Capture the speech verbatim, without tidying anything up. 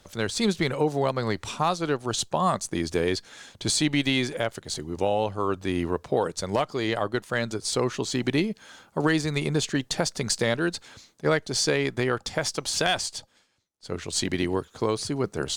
There seems to be an overwhelmingly positive response these days to C B D's efficacy. We've all heard the reports. And luckily, our good friends at Social C B D are raising the industry testing standards. They like to say they are test obsessed. Social C B D works closely with their